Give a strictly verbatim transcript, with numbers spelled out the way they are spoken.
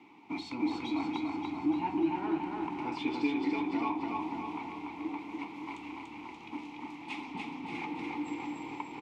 So, so, so, what happened to her? That's just it. We don't know.